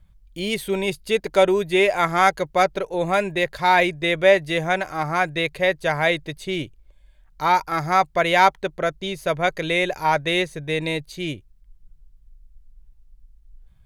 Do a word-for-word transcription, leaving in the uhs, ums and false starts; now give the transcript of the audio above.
ई सुनिश्चित करू जे अहाँक पत्र ओहन देखाइ देबय जेहन अहाँ देखय चाहैत छी, आ अहाँ पर्याप्त प्रतिसभक लेल आदेश देने छी।